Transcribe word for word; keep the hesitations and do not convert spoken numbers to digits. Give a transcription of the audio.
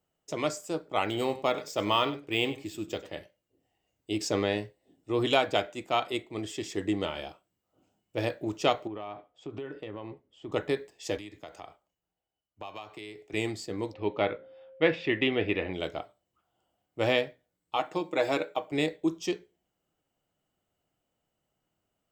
समस्त प्राणियों पर समान प्रेम की सूचक है। एक समय रोहिला जाति का एक मनुष्य शिरडी में आया। वह ऊंचा, पूरा, सुदृढ़ एवं सुगठित शरीर का था। बाबा के प्रेम से मुग्ध होकर वह शिरडी में ही रहने लगा। वह आठों प्रहर अपने उच्च